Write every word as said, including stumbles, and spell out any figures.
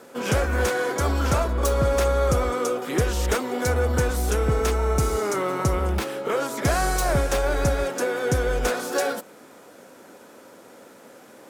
Жүрегім жабық, ешкім кірмесін, өзгелерден іздеп.